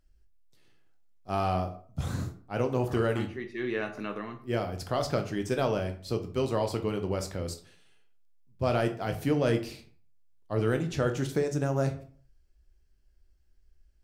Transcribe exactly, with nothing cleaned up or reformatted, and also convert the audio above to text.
Uh, I don't know if there are any. Country too, yeah, that's another one. Yeah, it's cross country. It's in L A, so the Bills are also going to the West Coast. But I, I feel like, are there any Chargers fans in L A?